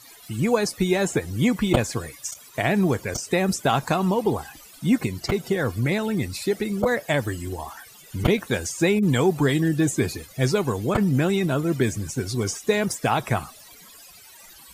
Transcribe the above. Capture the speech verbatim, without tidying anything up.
U S P S and U P S rates. And with the Stamps dot com mobile app, you can take care of mailing and shipping wherever you are. Make the same no-brainer decision as over one million other businesses with Stamps dot com.